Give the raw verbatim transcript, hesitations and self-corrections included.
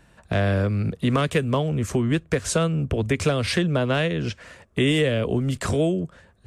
Euh, il manquait de monde. Il faut huit personnes pour déclencher le manège et euh, au micro,